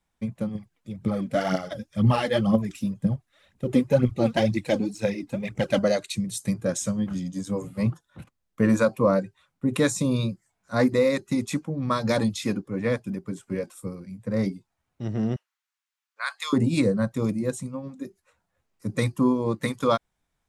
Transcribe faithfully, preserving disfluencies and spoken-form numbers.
tentando implantar, é uma área nova aqui, então. Estou tentando implantar indicadores aí também para trabalhar com o time de sustentação e de desenvolvimento, para eles atuarem. Porque, assim, a ideia é ter, tipo, uma garantia do projeto, depois que o projeto for entregue. Uhum. Na teoria, na teoria, assim, não... Eu tento, tento